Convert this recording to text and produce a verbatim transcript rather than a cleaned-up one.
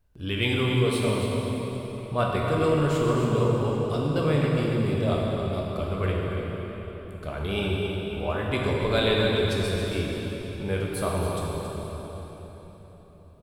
Living room కోసం మా దగ్గరలో ఉన్న షోరూంలో అందమైన టీవీ మీద నాకు కన్నుపడింది. కానీ వారంటీ గొప్పగా లేదని తెలిసేసరికి నిరుత్సాహం వచ్చింది.